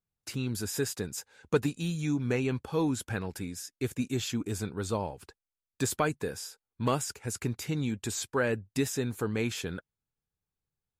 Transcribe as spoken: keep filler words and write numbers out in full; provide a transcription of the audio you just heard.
team's assistance, but the E U may impose penalties if the issue isn't resolved. Despite this, Musk has continued to spread disinformation